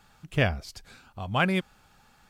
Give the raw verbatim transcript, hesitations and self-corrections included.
Cast. Uh, my name